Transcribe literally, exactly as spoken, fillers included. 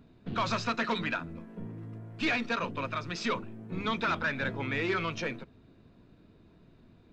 Cosa state combinando? Chi ha interrotto la trasmissione? Non te la prendere con me, io non c'entro.